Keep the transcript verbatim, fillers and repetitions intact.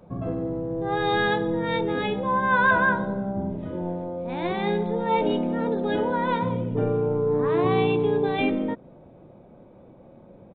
And I laugh, and when he comes my way, I do my best.